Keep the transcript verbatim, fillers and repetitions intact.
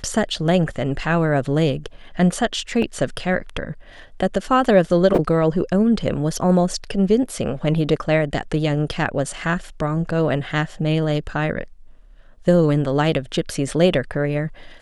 such length and power of leg, and such traits of character, that the father of the little girl who owned him was almost convincing when he declared that the young cat was half Bronco and half Malay pirate, though in the light of Gypsy's later career,